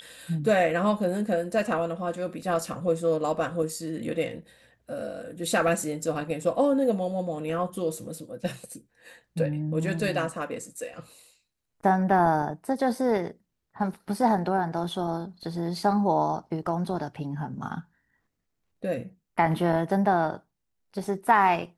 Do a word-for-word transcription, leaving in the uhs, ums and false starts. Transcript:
嗯，对，然后可能可能在台湾的话，就比较常会说老板会是有点呃，就下班时间之后还跟你说，哦，那个某某某你要做什么什么这样子。对，我觉得最大嗯，差别是这样。真的，这就是很，不是很多人都说，就是生活与工作的平衡吗？对，感觉真的就是在